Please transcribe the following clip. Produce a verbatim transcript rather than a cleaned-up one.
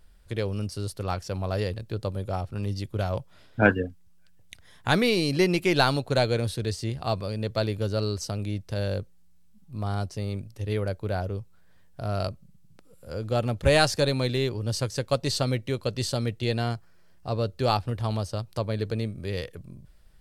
क्रिया हुनुहुन्छ जस्तो लाग्छ मलाई हैन त्यो तपाईको आफ्नो निजी कुरा हो हजुर हामीले निकै लामो कुरा गर्यौं सुरेशजी अब नेपाली गजल संगीतमा चाहिँ धेरैवटा कुराहरू गर्न प्रयास गरे मैले हुन सक्छ कति समेटियो कति समेटिएन अब त्यो आफ्नो ठाउँमा छ तपाईले पनि